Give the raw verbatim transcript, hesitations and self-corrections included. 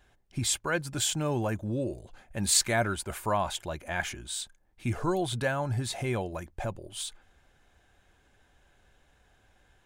He spreads the snow like wool and scatters the frost like ashes. He hurls down his hail like pebbles.